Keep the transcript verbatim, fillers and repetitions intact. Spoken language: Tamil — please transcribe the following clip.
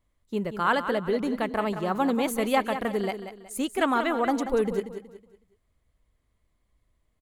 இந்த காலத்துல பில்டிங் கட்டுறவன் எவனுமே சரியா கட்டுறது இல்ல, சீக்கிரமாவே உடைஞ்சு போயிடுது.